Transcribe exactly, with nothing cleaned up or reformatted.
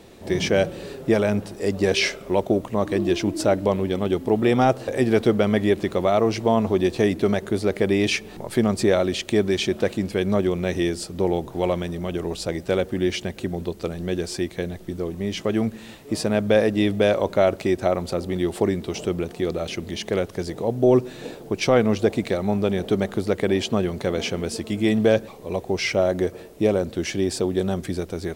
jelent egyes lakóknak, egyes utcákban ugye nagyobb problémát. Egyre többen megértik a városban, hogy egy helyi tömegközlekedés a financiális kérdését tekintve egy nagyon nehéz dolog valamennyi magyarországi településnek, kimondottan egy megyeszékhelynek, mint ahogy mi is vagyunk, hiszen ebbe egy évben akár két-háromszáz millió forintos többletkiadásunk is keletkezik abból, hogy sajnos, de ki kell mondani, a tömegközlekedés nagyon kevesen veszik igénybe, a lakosság jelentős része ugye nem fizet ezért